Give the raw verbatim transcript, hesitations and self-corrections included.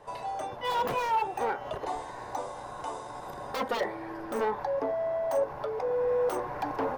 Up there. No.